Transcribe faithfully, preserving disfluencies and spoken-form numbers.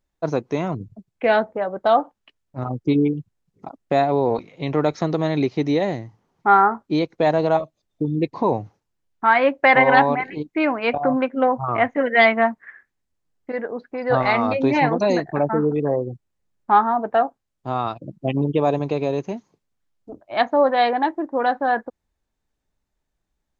कर सकते हैं हम। क्या क्या बताओ। हाँ कि पै- वो इंट्रोडक्शन तो मैंने लिख ही दिया है। हाँ एक पैराग्राफ तुम लिखो हाँ, एक पैराग्राफ और मैं एक लिखती हूँ, एक तुम लिख लो, हाँ ऐसे हो जाएगा। फिर उसकी जो हाँ, तो एंडिंग है इसमें पता उसमें। है थोड़ा सा हाँ ये भी रहेगा। हाँ हाँ बताओ। हाँ, एंडिंग के बारे में क्या कह रहे थे? ऐसा हो जाएगा ना, फिर थोड़ा सा